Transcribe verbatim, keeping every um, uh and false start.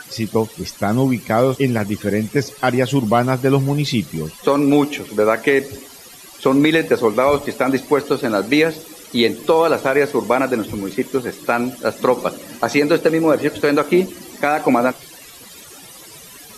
están ubicados en las diferentes áreas urbanas de los municipios. Son muchos, ¿verdad? Que son miles de soldados que están dispuestos en las vías y en todas las áreas urbanas de nuestros municipios están las tropas. Haciendo este mismo ejercicio que estoy viendo aquí, cada comandante